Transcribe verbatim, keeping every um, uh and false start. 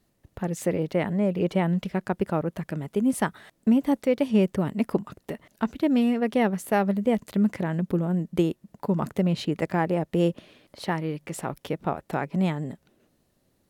පරිසරයට යන්න, එළියට යන්න ටිකක් අපි කවුරුත් අකමැති නිසා. මේ තත්වයට හේතු වන්නේ කුමක්ද? අපිට මේ වගේ අවස්ථාවලදී ඇත්තටම කරන්න පුළුවන් දේ කුමක්ද මේ ශීත කාලේ අපේ ශාරීරික සෞඛ්‍යය පවත්වාගෙන යන්න?